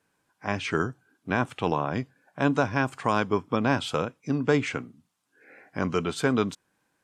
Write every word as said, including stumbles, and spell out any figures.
Asher, Naphtali, and the half-tribe of Manasseh in Bashan. And the descendants